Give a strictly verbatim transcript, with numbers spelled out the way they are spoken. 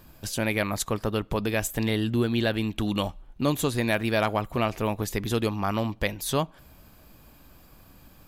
persone che hanno ascoltato il podcast nel duemilaventuno. Non so se ne arriverà qualcun altro con questo episodio, ma non penso.